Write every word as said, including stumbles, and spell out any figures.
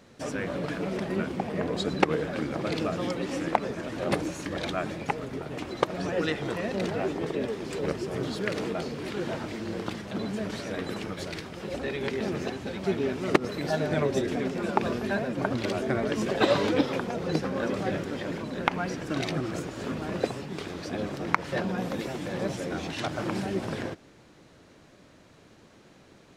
رؤوس الدوائر كلها بطلع بطلع ولا يحمل